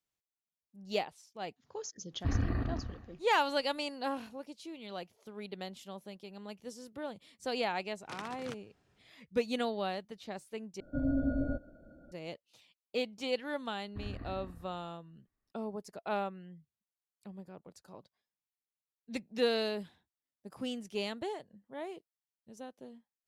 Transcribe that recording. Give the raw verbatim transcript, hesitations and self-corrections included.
Yes, like Of course it's a chess game, what else would it be? Yeah, I was like, I mean, ugh, look at you and you're, like, three-dimensional thinking. I'm like, "This is brilliant." So, yeah, I guess I but you know what? The chess thing did say it. It did remind me of, um oh, what's it ca um, oh my god, what's it called? The the The Queen's Gambit, right? Is that the